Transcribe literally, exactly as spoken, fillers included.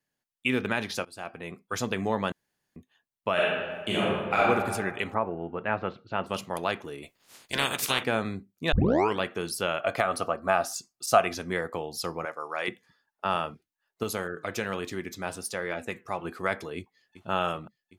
either the magic stuff is happening or something more mundane. But, you know, I would have considered it improbable, but now it sounds much more likely. You know, it's like, um, you know, or like those uh, accounts of like mass sightings of miracles or whatever, right? Um, those are, are generally attributed to mass hysteria, I think probably correctly. Um,